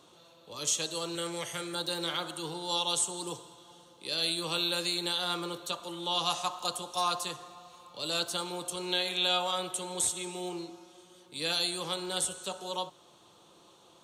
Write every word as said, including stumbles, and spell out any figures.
وأشهد أن محمدًا عبده ورسوله. يا أيها الذين آمنوا اتقوا الله حق تقاته ولا تموتن إلا وأنتم مسلمون. يا أيها الناس اتقوا ربكم